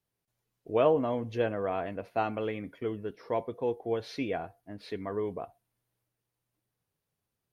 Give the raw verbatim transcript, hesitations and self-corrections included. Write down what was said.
Well-known genera in the family include the tropical "Quassia" and "Simaruba".